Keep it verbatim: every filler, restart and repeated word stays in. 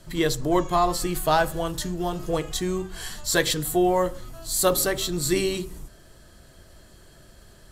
P S Board Policy five one two one point two, Section four, Subsection Z,